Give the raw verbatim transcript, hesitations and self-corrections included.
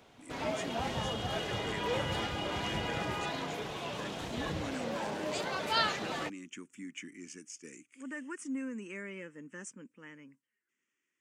Financial future is at stake. Well, Doug, what's new in the area of investment planning?